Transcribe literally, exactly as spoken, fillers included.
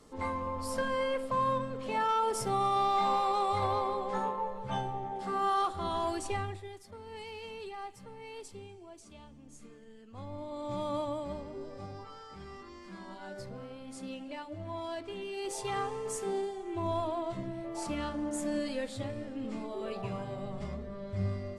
随风飘送，它好像是催呀催醒我相思梦，它催醒了我的相思梦，相思有什么用？